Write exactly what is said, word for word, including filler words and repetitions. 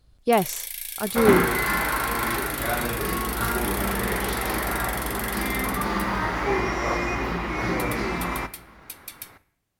Yes, I do.